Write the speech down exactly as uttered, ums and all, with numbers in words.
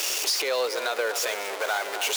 Scale is another thing that I'm interested